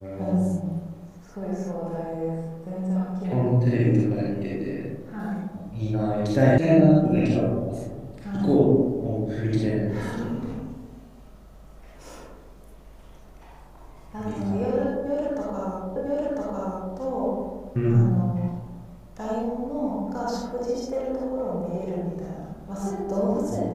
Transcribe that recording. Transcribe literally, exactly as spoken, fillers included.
うん、すごい壮大です。全然飽きない。ホテルとかに出て、はい。いいな、行きたいなってだけは思います。行こう、もう振り切れないですけど。あの夜、夜とか、夜とかだと、うん、あの、ライオンのが食事してるところを見れるみたいな。忘れ、動物園